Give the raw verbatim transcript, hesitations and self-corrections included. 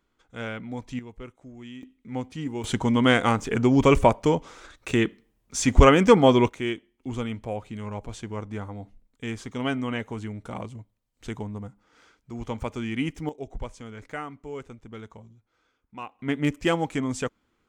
eh, motivo per cui, motivo secondo me, anzi è dovuto al fatto che sicuramente è un modulo che usano in pochi in Europa se guardiamo, e secondo me non è così un caso, secondo me, dovuto a un fatto di ritmo, occupazione del campo e tante belle cose, ma me- mettiamo che non sia